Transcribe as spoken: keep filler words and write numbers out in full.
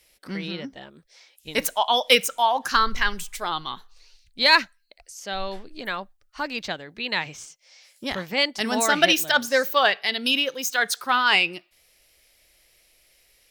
created mm-hmm. them. You know? It's all it's all compound trauma. Yeah. So, you know, hug each other, be nice. Yeah. Prevent And when somebody Hitlers. stubs their foot and immediately starts crying,